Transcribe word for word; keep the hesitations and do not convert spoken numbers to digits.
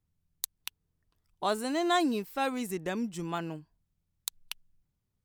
ɔdze ne nan nyimfa ridzi dɛm dwuma no.